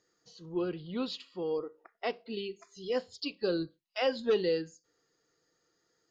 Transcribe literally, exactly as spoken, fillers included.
were used for ecclesiastical as well as